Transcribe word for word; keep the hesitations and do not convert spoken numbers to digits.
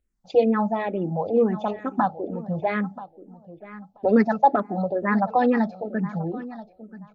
chia nhau ra để mỗi người chăm sóc bà cụ một thời gian, mỗi người chăm sóc bà cụ một thời gian và coi như là không cần chú.